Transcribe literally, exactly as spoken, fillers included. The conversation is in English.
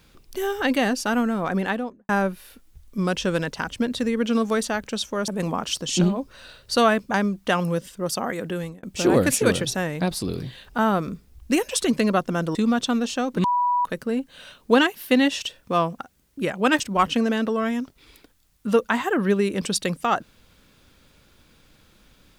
Yeah, I guess. I don't know. I mean, I don't have much of an attachment to the original voice actress for us having watched the show. Mm-hmm. So I, I'm down with Rosario doing it. But sure, I can see sure. what you're saying. Absolutely. Um, the interesting thing about The Mandalorian, too much on the show, but mm-hmm. quickly, when I finished, well, yeah, when I started watching The Mandalorian, the, I had a really interesting thought.